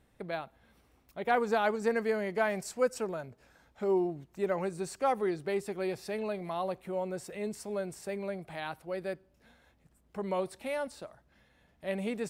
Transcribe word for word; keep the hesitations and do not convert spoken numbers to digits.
about. Like I was, I was interviewing a guy in Switzerland who, you know, his discovery is basically a signaling molecule on this insulin signaling pathway that promotes cancer. And he